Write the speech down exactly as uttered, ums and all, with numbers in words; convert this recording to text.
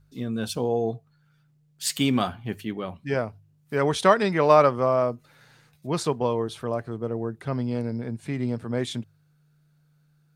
in this whole schema, if you will. Yeah. Yeah. We're starting to get a lot of uh, whistleblowers, for lack of a better word, coming in and, and feeding information.